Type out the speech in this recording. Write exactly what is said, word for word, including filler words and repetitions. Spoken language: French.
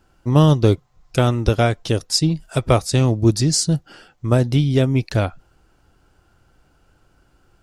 Le segment de Candrakirti appartient au bouddhisme Madhyamika.